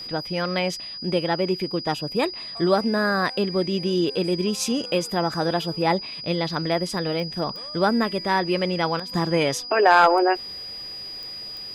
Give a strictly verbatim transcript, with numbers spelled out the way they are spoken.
situaciones de grave dificultad social. Luadna El Bodidi El Edrisi es trabajadora social en la Asamblea de San Lorenzo. Luadna, ¿qué tal? Bienvenida, buenas tardes. Hola, buenas.